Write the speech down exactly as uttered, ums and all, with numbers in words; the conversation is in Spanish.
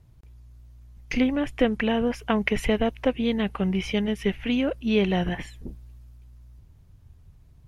Climas templados aunque se adapta bien a condiciones de frío y heladas.